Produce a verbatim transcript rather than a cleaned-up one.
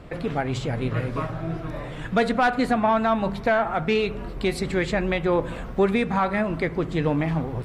की बारिश जारी रहेगी। वज्रपात की संभावना मुख्यतः अभी के सिचुएशन में जो पूर्वी भाग हैं उनके कुछ जिलों में हो